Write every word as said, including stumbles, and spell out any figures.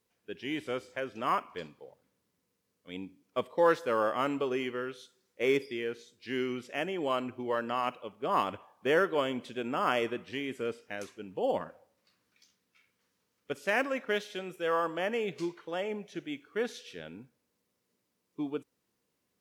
that Jesus has not been born. I mean, of course, there are unbelievers, atheists, Jews, anyone who are not of God. They're going to deny that Jesus has been born. But sadly, Christians, there are many who claim to be Christian who would